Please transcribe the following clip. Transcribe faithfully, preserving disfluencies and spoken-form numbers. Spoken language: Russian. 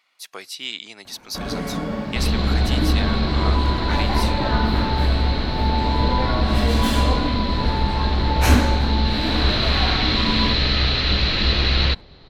пойти и на диспансеризацию. Если вы хотите поговорить...